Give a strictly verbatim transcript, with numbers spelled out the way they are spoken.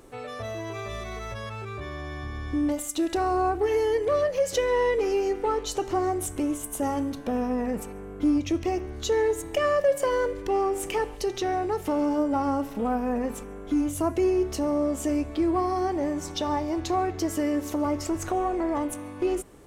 Mister Darwin on his journey watched the plants, beasts and birds. He drew pictures, gathered samples, kept a journal full of words. He saw beetles, iguanas, giant tortoises, flightless cormorants. He